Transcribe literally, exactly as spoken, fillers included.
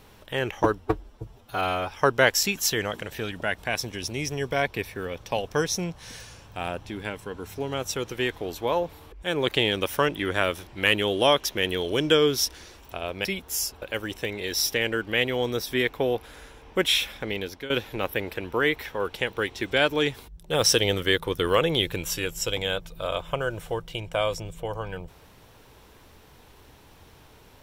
and hard uh, hard back seats, so you're not going to feel your back passenger's knees in your back if you're a tall person. Uh, do have rubber floor mats throughout the vehicle as well. And looking in the front, you have manual locks, manual windows, uh, seats. Everything is standard manual in this vehicle, which, I mean, is good. Nothing can break or can't break too badly. Now, sitting in the vehicle they're running, you can see it's sitting at uh, one hundred fourteen thousand four hundred